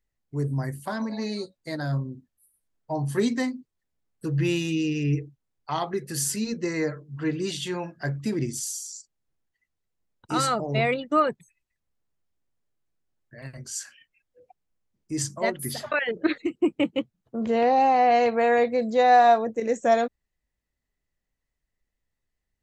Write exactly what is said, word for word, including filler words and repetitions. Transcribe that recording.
with my family and um, on freedom to be able to see their religion activities. It's oh, all, very good. Thanks. It's all this. Yay, very good job. Utilizar